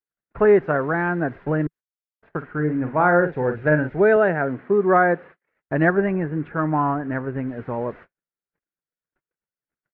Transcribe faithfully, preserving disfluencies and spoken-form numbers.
It's Iran that's blaming for creating a virus, or it's Venezuela having food riots, and everything is in turmoil and everything is all up.